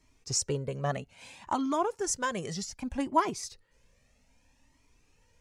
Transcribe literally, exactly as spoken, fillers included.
to spending money. A lot of this money is just a complete waste.